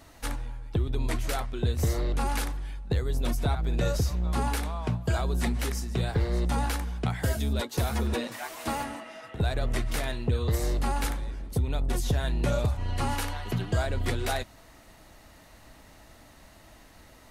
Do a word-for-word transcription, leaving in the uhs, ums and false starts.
Through the metropolis, there is no stopping this. Flowers and kisses, yeah, I heard you like chocolate. Light up the candles, tune up this channel. It's the ride of your life.